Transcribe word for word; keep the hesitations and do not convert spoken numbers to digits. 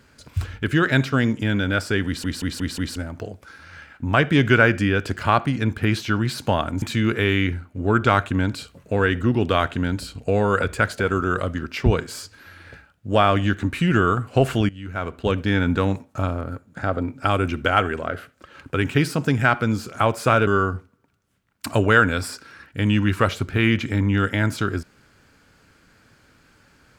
If you're entering in an essay example, might be a good idea to copy and paste your response to a Word document or a Google document or a text editor of your choice. While your computer, hopefully you have it plugged in and don't uh, have an outage of battery life. But in case something happens outside of your awareness and you refresh the page and your answer is